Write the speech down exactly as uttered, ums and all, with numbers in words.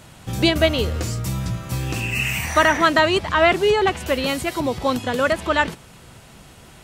Bienvenidos. Para Juan David, haber vivido la experiencia como contralor escolar